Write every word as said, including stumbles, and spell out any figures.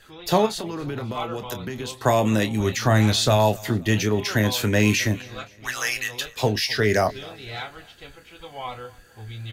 Tell us a little bit about what the biggest problem that you were trying to solve through digital transformation related to post-trade up. The average temperature of the water will be near